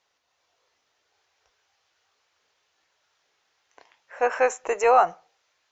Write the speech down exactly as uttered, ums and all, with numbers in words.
xx стадион